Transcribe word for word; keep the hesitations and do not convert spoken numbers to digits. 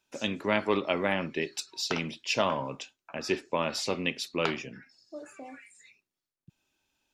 and gravel around it seemed charred, as if by a sudden explosion. What's this?